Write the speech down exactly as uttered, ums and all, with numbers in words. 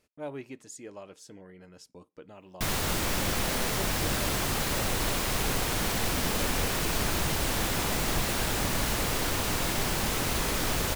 Well, we get to see a lot of Simorine in this book, but not a lot.